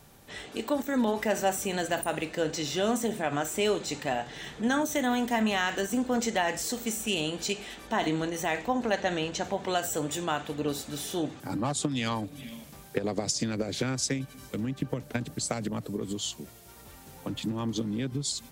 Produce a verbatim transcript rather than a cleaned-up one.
e confirmou que as vacinas da fabricante Janssen Farmacêutica não serão encaminhadas em quantidade suficiente para imunizar completamente a população de Mato Grosso do Sul. A nossa união pela vacina da Janssen foi muito importante para o estado de Mato Grosso do Sul. Continuamos unidos